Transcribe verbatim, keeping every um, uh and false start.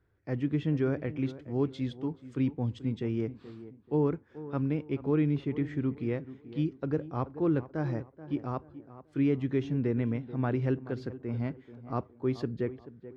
Education जो है at least वो चीज़ तो फ्री पहुंचनी चाहिए। और हमने एक और इनिशिएटिव शुरू किया है कि अगर आपको लगता है कि आप फ्री एजुकेशन देने में हमारी हेल्प कर सकते हैं, आप कोई सब्जेक्ट